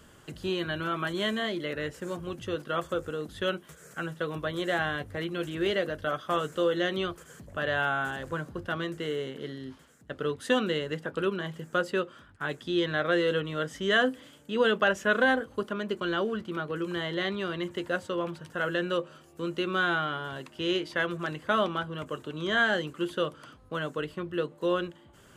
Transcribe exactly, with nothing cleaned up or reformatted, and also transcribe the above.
Aquí en La Nueva Mañana, y le agradecemos mucho el trabajo de producción a nuestra compañera Karina Olivera, que ha trabajado todo el año para, bueno, justamente el, la producción de, de esta columna, de este espacio aquí en la radio de la universidad. Y bueno, para cerrar justamente con la última columna del año, en este caso vamos a estar hablando de un tema que ya hemos manejado más de una oportunidad, incluso, bueno, por ejemplo, con